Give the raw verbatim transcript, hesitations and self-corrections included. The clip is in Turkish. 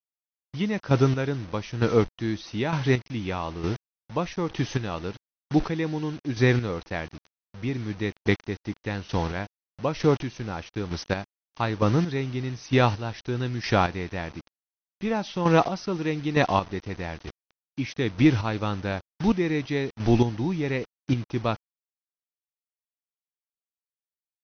Yine kadınların başını örttüğü siyah renkli yağlığı, başörtüsünü alır, bukalemunun üzerine örterdik. Bir müddet beklettikten sonra başörtüsünü açtığımızda hayvanın renginin siyahlaştığını müşahede ederdik. Biraz sonra asıl rengine avdet ederdi. İşte bir hayvanda bu derece bulunduğu yere intibak